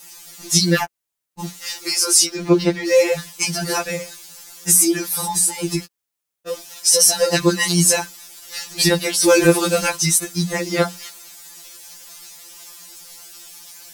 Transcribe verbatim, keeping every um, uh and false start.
d'image, mais aussi de vocabulaire et de grammaire. Si le français était ça serait la Mona Lisa, bien qu'elle soit l'œuvre d'un artiste italien.